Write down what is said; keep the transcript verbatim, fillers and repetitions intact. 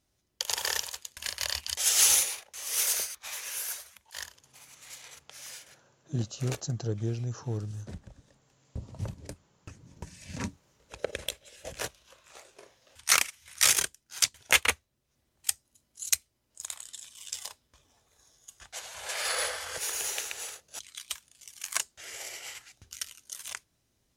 Литье в центробежной форме.